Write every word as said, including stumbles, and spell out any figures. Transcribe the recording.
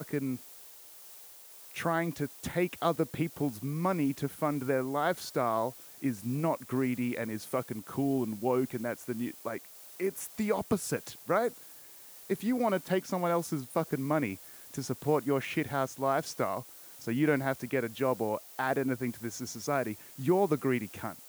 fucking trying to take other people's money to fund their lifestyle is not greedy and is fucking cool and woke, and that's the new, like, it's the opposite, right? If you want to take someone else's fucking money to support your shithouse lifestyle so you don't have to get a job or add anything to this society, you're the greedy cunt.